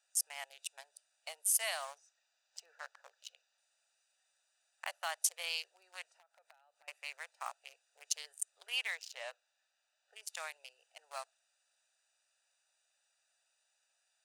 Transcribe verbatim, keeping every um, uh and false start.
management, and sales to her coaching. I thought today we would talk about my favorite topic, which is leadership. Please join me in welcoming